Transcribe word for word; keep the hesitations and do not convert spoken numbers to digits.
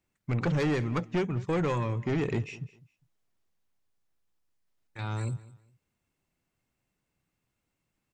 Mình có thể về mình bắt chước mình phối đồ kiểu vậy. Rồi